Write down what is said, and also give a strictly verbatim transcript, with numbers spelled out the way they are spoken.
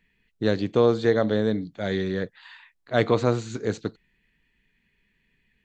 Y allí todos llegan, ven, hay, hay, hay cosas espectaculares.